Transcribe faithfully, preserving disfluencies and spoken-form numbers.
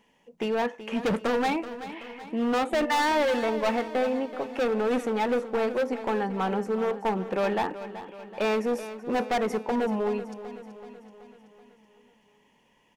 que yo tomé. No sé nada del lenguaje técnico que uno diseña los juegos y con las manos uno controla. Eso es, me pareció como muy